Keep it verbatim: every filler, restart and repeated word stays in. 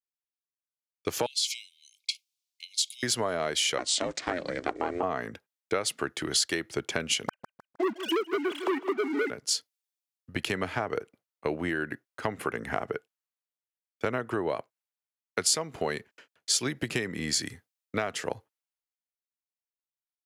The false view worked. I would squeeze my eyes shut so tightly that my mind, desperate to escape the tension, minutes, it became a habit, a weird, comforting habit. Then I grew up. At some point, sleep became easy, natural.